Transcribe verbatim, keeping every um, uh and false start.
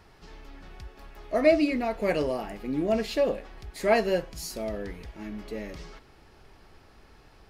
Or maybe you're not quite alive and you want to show it. Try the, sorry, I'm dead.